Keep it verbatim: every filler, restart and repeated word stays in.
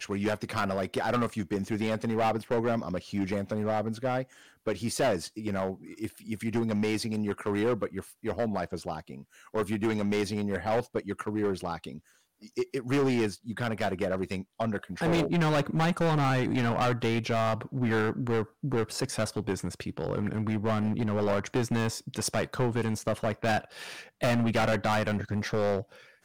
where you have to kind of like, I don't know if you've been through the Anthony Robbins program. I'm a huge Anthony Robbins guy, but he says, you know, if if you're doing amazing in your career, but your your home life is lacking, or if you're doing amazing in your health, but your career is lacking, it, it really is, you kind of got to get everything under control. I mean, you know, like Michael and I, you know, our day job, we're we're we're successful business people, and, and we run, you know, a large business despite COVID and stuff like that, and we got our diet under control.